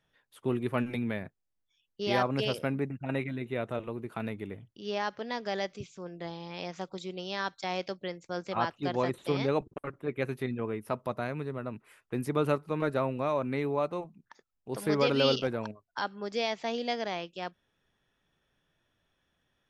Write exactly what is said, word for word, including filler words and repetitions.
School की funding में है। ये ये आपने आपके सस्पेंड भी दिखाने के लिए किया था, लोग दिखाने के लिए। ये आप ना गलत ही सुन रहे हैं, ऐसा कुछ भी नहीं है। आप चाहे तो प्रिंसिपल से बात आपकी कर वॉइस सकते सुन हैं। देखो पढ़ते कैसे चेंज हो गई, सब पता है मुझे मैडम। प्रिंसिपल सर तो मैं जाऊंगा, और नहीं हुआ तो तो उससे भी मुझे बड़े भी लेवल पे जाऊंगा। अब मुझे ऐसा ही लग रहा है कि आप